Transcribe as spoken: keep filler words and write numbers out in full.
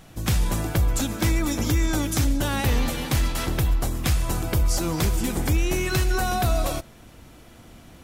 to be with you tonight. So if you're feeling low,